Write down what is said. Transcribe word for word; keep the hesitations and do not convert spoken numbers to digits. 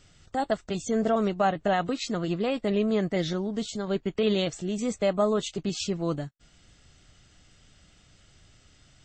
Татов при синдроме Барретта обычно выявляет элементы желудочного эпителия в слизистой оболочке пищевода.